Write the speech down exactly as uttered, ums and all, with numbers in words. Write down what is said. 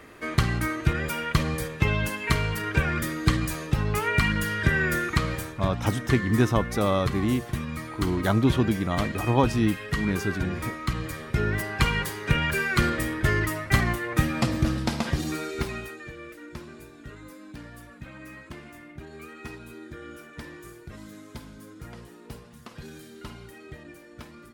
어, 다주택 임대사업자들이 그 양도소득이나 여러 가지 부분에서 지금